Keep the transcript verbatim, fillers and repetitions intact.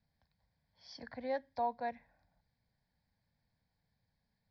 секрет токарь